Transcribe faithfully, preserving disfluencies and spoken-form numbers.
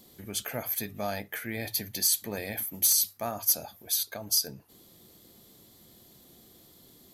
It was crafted by Creative Display from Sparta, Wisconsin.